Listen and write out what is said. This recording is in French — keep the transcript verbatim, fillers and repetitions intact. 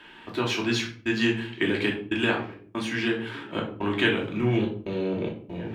sur des sujets dédiés et la qualité de l'air, un sujet, heu, pour lequel nous on on on